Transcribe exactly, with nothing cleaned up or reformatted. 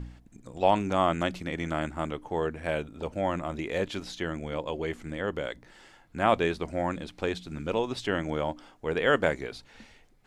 long gone nineteen eighty-nine Honda Accord had the horn on the edge of the steering wheel away from the airbag. Nowadays, the horn is placed in the middle of the steering wheel where the airbag is.